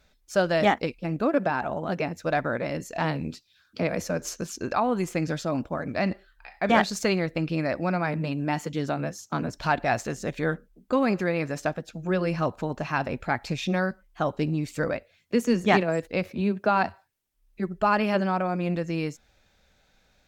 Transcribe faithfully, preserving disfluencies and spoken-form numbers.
so that yeah. it can go to battle against whatever it is. And anyway, so it's, it's all of these things are so important. And I'm yeah. just sitting here thinking that one of my main messages on this on this podcast is if you're going through any of this stuff, it's really helpful to have a practitioner helping you through it. This is, yeah. you know, if, if you've got, your body has an autoimmune disease,